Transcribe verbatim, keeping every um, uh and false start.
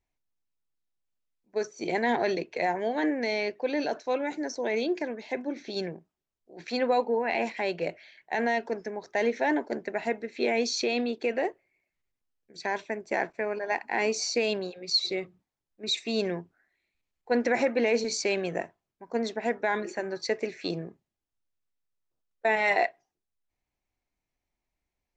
بصي انا هقول لك عموما، آه، كل الاطفال واحنا صغيرين كانوا بيحبوا الفينو، وفينو بقى جواه اي حاجه. انا كنت مختلفه، انا كنت بحب فيه عيش شامي كده. مش عارفه انتي عارفاه ولا لا، عيش شامي مش مش فينو. كنت بحب العيش الشامي ده، ما كنتش بحب اعمل سندوتشات الفينو. ف